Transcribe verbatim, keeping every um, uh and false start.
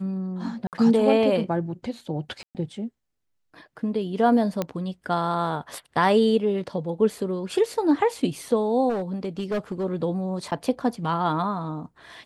음, 아, 나 가족한테도 근데, 말 못했어. 어떻게 해야 되지? 근데 일하면서 보니까 나이를 더 먹을수록 실수는 할 수 있어. 근데 네가 그거를 너무 자책하지 마.